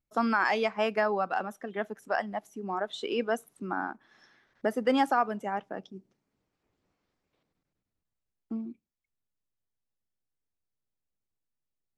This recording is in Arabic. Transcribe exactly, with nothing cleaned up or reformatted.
اصنع اي حاجه وابقى ماسكه الجرافيكس بقى لنفسي وما اعرفش ايه، بس ما بس الدنيا صعبه، انتي عارفه اكيد. مم.